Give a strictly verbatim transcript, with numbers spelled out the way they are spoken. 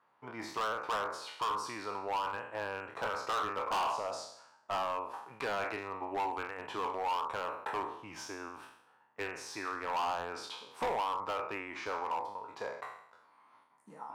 these threats from season one and kind of starting the process of uh, getting them woven into a more kind of cohesive and serialized form that the show would ultimately take. Yeah.